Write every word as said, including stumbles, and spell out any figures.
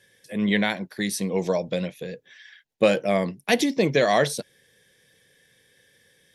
and you're not increasing overall benefit. But um, I do think there are some